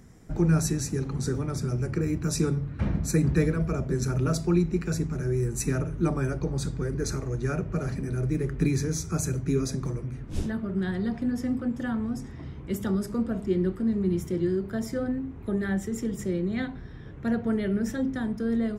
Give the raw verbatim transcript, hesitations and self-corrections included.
CONACES y el Consejo Nacional de Acreditación se integran para pensar las políticas y para evidenciar la manera como se pueden desarrollar para generar directrices asertivas en Colombia. La jornada en la que nos encontramos estamos compartiendo con el Ministerio de Educación, CONACES y el C N A para ponernos al tanto de la